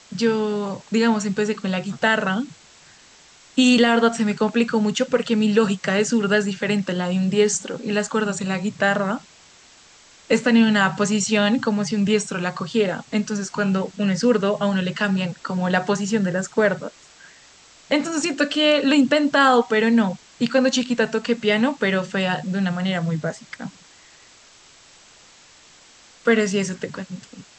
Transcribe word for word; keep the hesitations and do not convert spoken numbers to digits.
Yo, digamos, empecé con la guitarra y la verdad se me complicó mucho porque mi lógica de zurda es diferente a la de un diestro y las cuerdas en la guitarra están en una posición como si un diestro la cogiera. Entonces, cuando uno es zurdo, a uno le cambian como la posición de las cuerdas. Entonces siento que lo he intentado, pero no. Y cuando chiquita toqué piano, pero fue a- de una manera muy básica. Pero sí, eso te cuento.